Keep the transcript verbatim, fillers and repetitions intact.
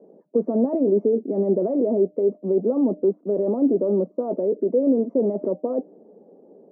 Kus on närilisi ja nende väljaheiteid, võib lammutus või remonditolmust saada epideemilise nefropaat